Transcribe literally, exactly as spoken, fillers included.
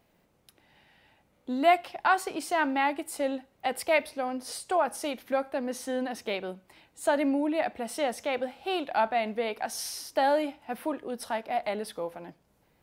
Læg også især mærke til, at skabslågen stort set flugter med siden af skabet, så er det muligt at placere skabet helt op ad en væg og stadig have fuldt udtræk af alle skufferne.